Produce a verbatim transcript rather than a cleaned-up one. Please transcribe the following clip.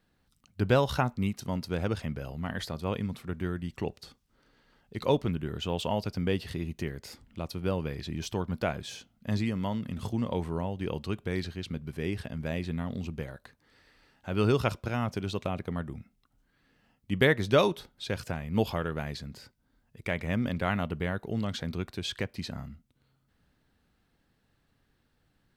De bel gaat niet, want we hebben geen bel, maar er staat wel iemand voor de deur die klopt. Ik open de deur, zoals altijd een beetje geïrriteerd. Laten we wel wezen, je stoort me thuis. En zie een man in groene overall die al druk bezig is met bewegen en wijzen naar onze Berk. Hij wil heel graag praten, dus dat laat ik hem maar doen. Die Berk is dood, zegt hij, nog harder wijzend. Ik kijk hem en daarna de Berk ondanks zijn drukte sceptisch aan.